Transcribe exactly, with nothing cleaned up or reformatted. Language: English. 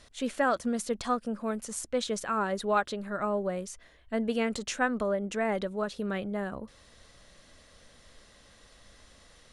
She felt Mister Tulkinghorn's suspicious eyes watching her always, and began to tremble in dread of what he might know.